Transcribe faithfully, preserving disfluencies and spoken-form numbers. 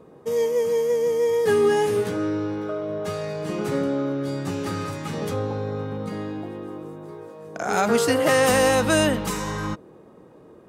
I wish that heaven